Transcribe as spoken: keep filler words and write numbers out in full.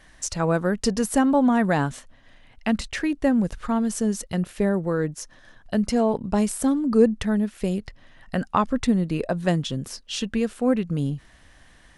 however, to dissemble my wrath, and to treat them with promises and fair words, until, by some good turn of fate, an opportunity of vengeance should be afforded me.